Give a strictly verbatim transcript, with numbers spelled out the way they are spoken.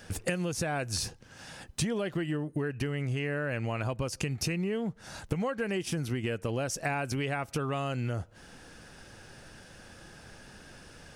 With endless ads. Do you like what you're, we're doing here and want to help us continue? The more donations we get, the less ads we have to run.